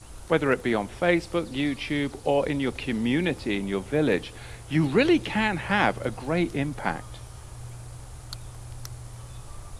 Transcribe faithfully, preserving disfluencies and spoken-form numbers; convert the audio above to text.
whether it be on Facebook, YouTube, or in your community, in your village, you really can have a great impact.